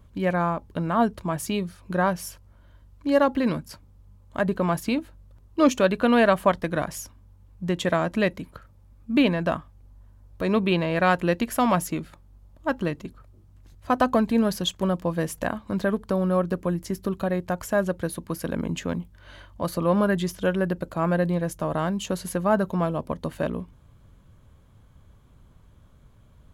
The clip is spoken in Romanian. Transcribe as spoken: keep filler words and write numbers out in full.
Era înalt, masiv, gras. Era plinuț. Adică masiv? Nu știu, adică nu era foarte gras. Deci era atletic. Bine, da. Păi nu bine, era atletic sau masiv? Atletic. Fata continuă să-și pună povestea, întreruptă uneori de polițistul care îi taxează presupusele minciuni. O să luăm înregistrările de pe camere din restaurant și o să se vadă cum ai luat portofelul.